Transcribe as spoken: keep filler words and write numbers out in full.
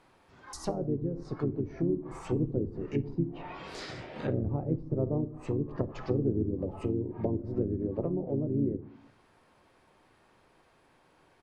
Sadece sıkıntı şu, soru sayısı eksik. Ee, ha ekstradan soru kitapçıkları da veriyorlar, soru bankası da veriyorlar ama onlar yine